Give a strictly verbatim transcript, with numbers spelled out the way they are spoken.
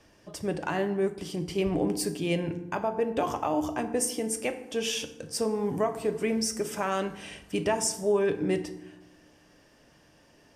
mit allen möglichen Themen umzugehen, aber bin doch auch ein bisschen skeptisch zum Rock Your Dreams gefahren, wie das wohl mit